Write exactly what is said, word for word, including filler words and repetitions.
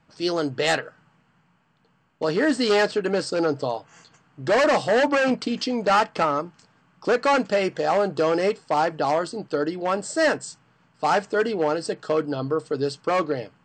feeling better? Well, here's the answer to Miss Linenthal. Go to whole brain teaching dot com, click on PayPal, and donate five dollars and thirty-one cents. five thirty-one is a code number for this program.